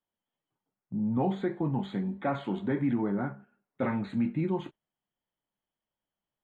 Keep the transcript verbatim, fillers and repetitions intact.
No se conocen casos de viruela transmitidos